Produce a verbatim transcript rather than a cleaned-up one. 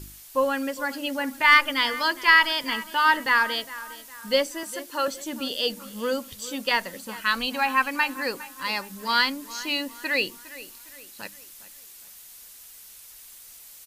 But when Miss Martini went back and I looked at it and I thought about it, this is supposed to be a group together. So how many do I have in my group? I have one, two, three.